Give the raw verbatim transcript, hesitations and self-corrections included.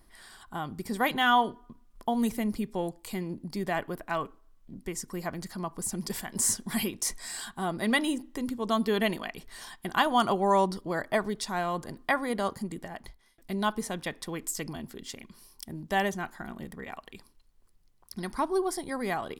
Um, because right now, only thin people can do that without basically having to come up with some defense, right? Um, and many thin people don't do it anyway. And I want a world where every child and every adult can do that and not be subject to weight stigma and food shame. And that is not currently the reality. And it probably wasn't your reality.